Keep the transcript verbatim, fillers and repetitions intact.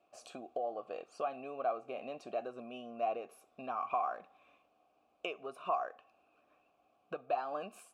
to all of it. So I knew what I was getting into. That doesn't mean that it's not hard. It was hard. The balance